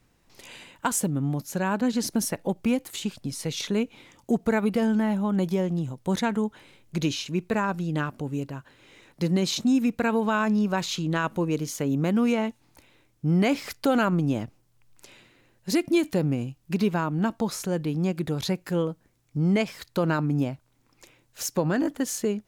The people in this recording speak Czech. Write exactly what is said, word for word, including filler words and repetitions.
A jsem moc ráda, že jsme se opět všichni sešli u pravidelného nedělního pořadu, když vypráví nápověda. Dnešní vypravování vaší nápovědy se jmenuje Nech to na mě. Řekněte mi, kdy vám naposledy někdo řekl Nech to na mě. Vzpomenete si?